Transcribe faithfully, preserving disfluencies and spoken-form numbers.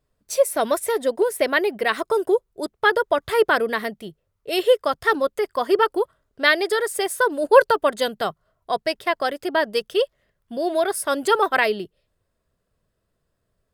କିଛି ସମସ୍ୟା ଯୋଗୁଁ ସେମାନେ ଗ୍ରାହକଙ୍କୁ ଉତ୍ପାଦ ପଠାଇ ପାରୁନାହାନ୍ତି, ଏହି କଥା ମୋତେ କହିବାକୁ ମ୍ୟାନେଜର ଶେଷ ମୁହୂର୍ତ୍ତ ପର୍ଯ୍ୟନ୍ତ ଅପେକ୍ଷା କରିଥିବା ଦେଖି ମୁଁ ମୋର ସଂଯମ ହରାଇଲି।